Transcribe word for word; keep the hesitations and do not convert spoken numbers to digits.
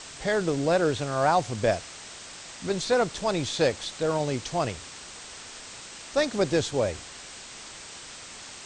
paired to the letters in our alphabet. But instead of twenty-six, there are only twenty. Think of it this way.